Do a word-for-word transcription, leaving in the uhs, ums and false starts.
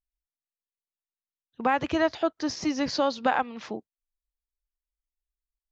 وبعد كده تحط السيزر صوص بقى من فوق.